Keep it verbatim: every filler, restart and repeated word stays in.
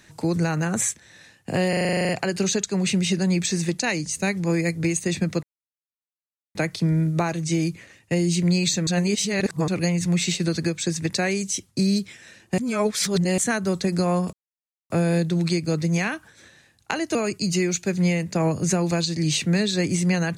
dla nas, ale troszeczkę musimy się do niej przyzwyczaić, tak? Bo jakby jesteśmy pod takim bardziej zimniejszym się, organizm musi się do tego przyzwyczaić i nie usłysa do tego długiego dnia, ale to idzie już, pewnie to zauważyliśmy, że i zmiana